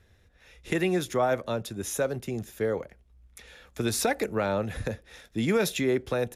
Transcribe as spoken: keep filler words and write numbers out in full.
hitting his drive onto the seventeenth fairway. For the second round, the U S G A planned